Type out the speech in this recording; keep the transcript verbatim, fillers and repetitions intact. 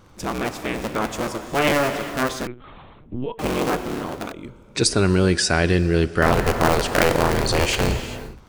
tell Mets fans about you as a player, as a person? What can you let them know about you? Just that I'm really excited and really proud to be part of this great organization.